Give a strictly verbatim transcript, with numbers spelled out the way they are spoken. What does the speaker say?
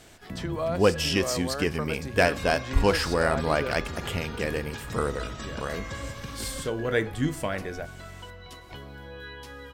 what Jiu-Jitsu's giving me. That that push where I'm like, I, I can't get any further, right? So what I do find is that